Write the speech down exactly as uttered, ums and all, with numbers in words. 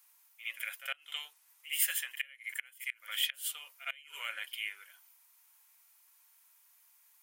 Mientras tanto, Lisa se entera que Krusty el payaso ha ido a la quiebra.